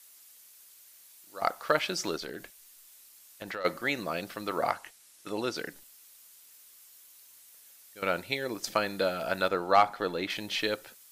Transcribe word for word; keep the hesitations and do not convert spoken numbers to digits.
Rock crushes lizard, and draw a green line from the rock to the lizard. Go down here, let's find uh, another rock relationship